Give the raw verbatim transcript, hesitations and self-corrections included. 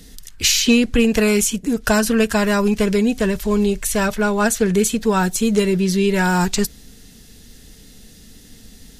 Și printre cazurile care au intervenit telefonic se aflau astfel de situații de revizuire a acestor